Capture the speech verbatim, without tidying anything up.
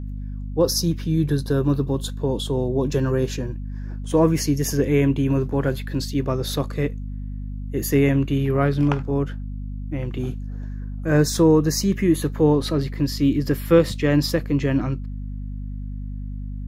What C P U does the motherboard support, or what generation? So obviously this is an A M D motherboard, as you can see by the socket. It's A M D Ryzen motherboard, A M D. Uh, so the C P U it supports, as you can see, is the first gen, second gen and